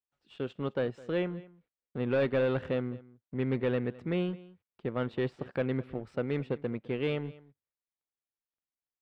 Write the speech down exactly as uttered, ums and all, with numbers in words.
של שנות ה-עשרים. אני לא אגלה לכם מי מגלם את מי, כיוון שיש שחקנים מפורסמים שאתם מכירים,